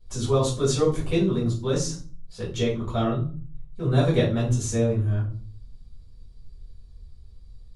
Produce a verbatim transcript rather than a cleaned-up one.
"'Tis as well split her up for kindlings, Bliss," said Jake McLaren. "You'll never get men to sailing her."